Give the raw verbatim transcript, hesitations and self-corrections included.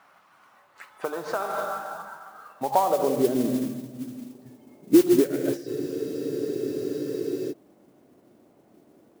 فالإنسان مطالب بأن يتبع